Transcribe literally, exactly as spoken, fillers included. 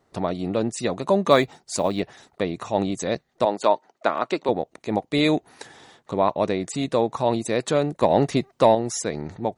同埋言論自由嘅工具，所以被抗議者當作打擊嘅目標。佢話：我哋知道抗議者將港鐵當成目